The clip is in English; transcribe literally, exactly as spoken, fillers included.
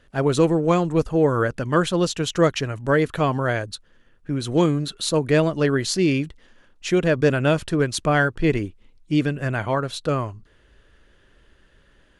I was overwhelmed with horror at the merciless destruction of brave comrades, whose wounds, so gallantly received, should have been enough to inspire pity, even in a heart of stone.